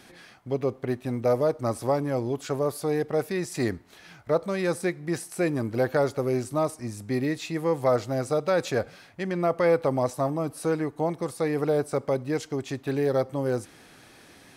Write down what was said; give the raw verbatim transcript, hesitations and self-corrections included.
будут претендовать на звание лучшего в своей профессии. Родной язык бесценен. Для каждого из нас изберечь его важная задача. Именно поэтому основной целью конкурса является поддержка учителей родного языка.